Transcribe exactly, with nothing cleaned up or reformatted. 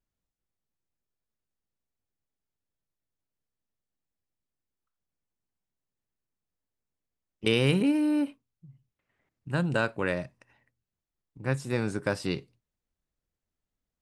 ええー、なんだこれ。ガチで難しい。